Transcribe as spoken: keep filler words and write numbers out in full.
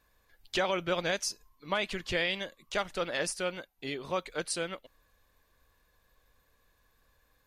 Carol Burnett, Michael Caine, Charlton Heston et Rock Hudson